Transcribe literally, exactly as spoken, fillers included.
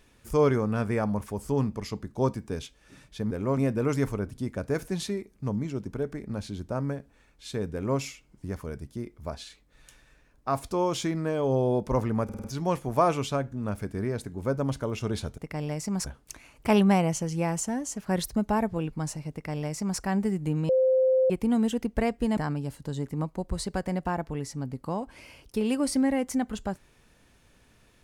περιθώριο να διαμορφωθούν προσωπικότητες σε μια εντελώς διαφορετική κατεύθυνση, νομίζω ότι πρέπει να συζητάμε σε εντελώς διαφορετική βάση. Αυτός είναι ο προβληματισμός που βάζω σαν αφετηρία στην κουβέντα μας. Καλώς ορίσατε. Καλέσει μας. Καλημέρα σας, γεια σας. Ευχαριστούμε πάρα πολύ που μας έχετε καλέσει. Μας κάνετε την τιμή. Γιατί νομίζω ότι πρέπει να μιλάμε για αυτό το ζήτημα που, όπως είπατε, είναι πάρα πολύ σημαντικό. Και λίγο σήμερα έτσι να προσπαθήσουμε.